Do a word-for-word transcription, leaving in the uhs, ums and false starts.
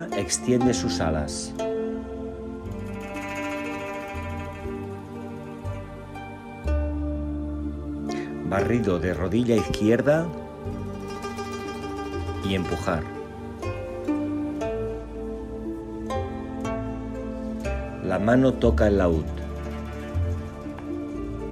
extiende sus alas. Barrido de rodilla izquierda y empujar. La mano toca el laúd.